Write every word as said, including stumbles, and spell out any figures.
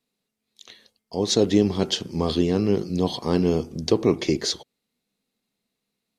Außerdem hat Marianne noch eine Doppelkeksrolle.